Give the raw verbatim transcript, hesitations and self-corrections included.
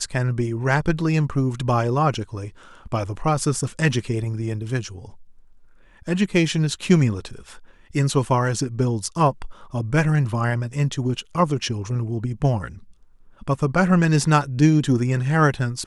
can be rapidly improved biologically by the process of educating the individual. Education is cumulative, insofar as it builds up a better environment into which other children will be born. But the betterment is not due to the inheritance